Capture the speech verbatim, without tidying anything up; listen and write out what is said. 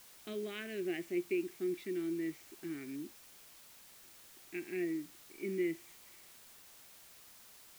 a lot of us, I think, function on this, um, uh, in this